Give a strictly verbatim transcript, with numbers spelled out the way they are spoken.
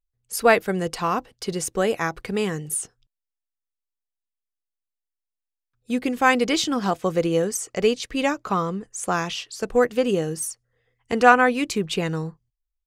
Swipe from the top to display app commands. You can find additional helpful videos at h p dot com slash support videos and on our YouTube channel.